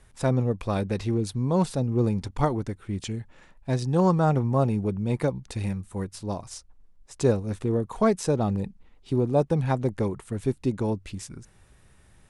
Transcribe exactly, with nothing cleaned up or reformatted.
Simon replied that he was most unwilling to part with the creature, as no amount of money would make up to him for its loss. Still, if they were quite set on it, he would let them have the goat for fifty gold pieces.